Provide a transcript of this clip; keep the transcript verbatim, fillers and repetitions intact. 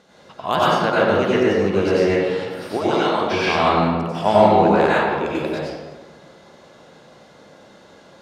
Azt akartam kérdezni, hogy azért folyamatosan hangol rá, hogy igaz.